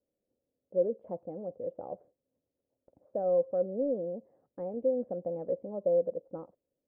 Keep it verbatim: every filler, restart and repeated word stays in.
really check in with yourself. So for me, I am doing something every single day, but it's not